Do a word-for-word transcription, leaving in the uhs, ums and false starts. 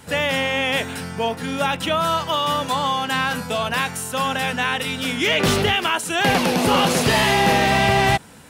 って僕は今日もなんとなくそれなりに生きてます。そして